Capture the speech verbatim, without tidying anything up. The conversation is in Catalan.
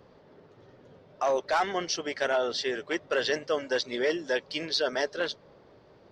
El camp on s'ubicarà el circuit presenta un desnivell de quinze metres.